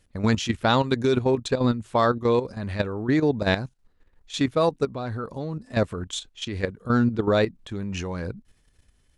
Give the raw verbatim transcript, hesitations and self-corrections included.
And when she found a good hotel in Fargo and had a real bath, she felt that by her own efforts she had earned the right to enjoy it.